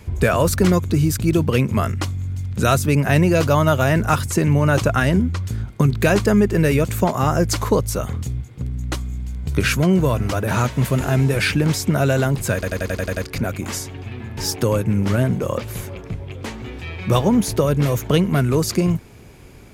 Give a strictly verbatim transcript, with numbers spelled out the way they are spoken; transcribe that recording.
Der Ausgenockte hieß Guido Brinkmann, saß wegen einiger Gaunereien achtzehn Monate ein und galt damit in der J V A als Kurzer. Geschwungen worden war der Haken von einem der schlimmsten aller Langzeit-Knackis, Stoyden Randolph. Warum Stoyden auf Brinkmann losging?